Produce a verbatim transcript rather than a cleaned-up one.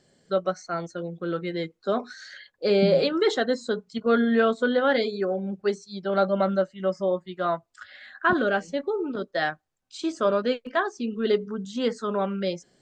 abbastanza con quello che hai detto. E, e invece adesso ti voglio sollevare io un quesito, una domanda filosofica. Allora, secondo te ci sono dei casi in cui le bugie sono ammesse?